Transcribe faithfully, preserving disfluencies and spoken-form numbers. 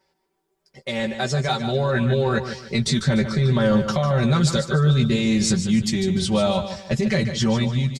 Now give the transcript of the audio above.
And as I got more and more into kind of cleaning my own car, and that was the early days of YouTube as well, I think I joined YouTube